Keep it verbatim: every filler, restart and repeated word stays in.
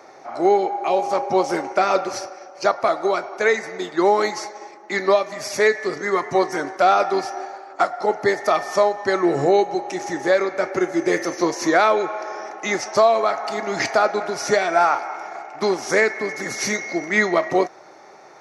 Pagou aos aposentados, já pagou a três milhões e novecentos mil aposentados a compensação pelo roubo que fizeram da Previdência Social, e só aqui no estado do Ceará, duzentos e cinco mil aposentados.